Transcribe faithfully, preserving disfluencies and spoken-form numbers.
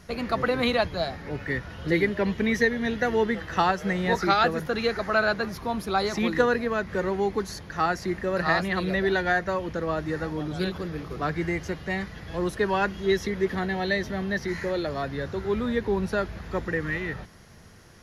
लेकिन कपड़े में ही रहता है। ओके, लेकिन कंपनी से भी मिलता है, वो भी खास नहीं है। वो खास इस तरीके का कपड़ा रहता है जिसको हम सिलाई। सीट कवर की बात कर रहा हूँ, वो कुछ खास सीट कवर है नहीं, हमने भी लगाया था, उतरवा दिया था गोलू से। बिल्कुल बिल्कुल, बाकी देख सकते हैं। और उसके बाद ये सीट दिखाने वाले हैं, इसमें हमने सीट कवर लगा दिया। तो गोलू ये कौन सा कपड़े में है ये?